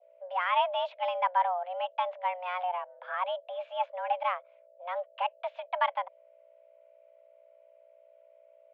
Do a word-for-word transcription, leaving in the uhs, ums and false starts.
ಬ್ಯಾರೆ ದೇಶಗಳಿಂದ ಬರೋ ರಿಮಿಟೆನ್ಸ್ಗಳ ಮ್ಯಾಲಿರ ಭಾರಿ ಟಿ ಸಿ ಎಸ್ ನೋಡಿದ್ರ ನಂಗೆ ಕೆಟ್ಟ ಸಿಟ್ಟು ಬರ್ತದ.